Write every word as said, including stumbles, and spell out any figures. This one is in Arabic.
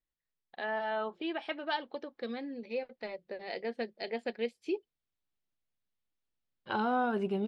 آه وفي بحب بقى الكتب كمان اللي هي بتاعت أجاثا أجاثا كريستي. اه دي جميلة